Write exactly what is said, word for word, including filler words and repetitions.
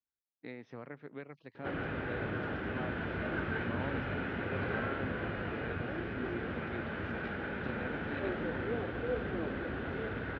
Eh, se va a refe ver reflejada en la calidad de vida actual, porque no, este, siempre nos van a tener que tener que tener un equilibrio